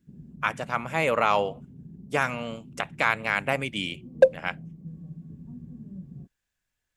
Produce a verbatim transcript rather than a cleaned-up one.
อาจจะทำให้เรายังจัดการงานได้ไม่ดีนะฮะ